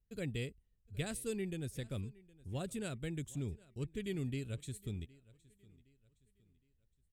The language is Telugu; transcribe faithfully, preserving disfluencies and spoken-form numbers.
ఎందుకంటే గ్యాస్తో నిండిన సెకమ్ వాచిన అపెండిక్స్ను ఒత్తిడి నుండి రక్షిస్తుంది.